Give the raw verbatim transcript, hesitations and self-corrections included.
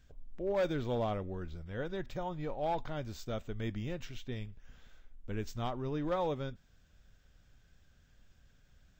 Boy, there's a lot of words in there, and they're telling you all kinds of stuff that may be interesting, but it's not really relevant.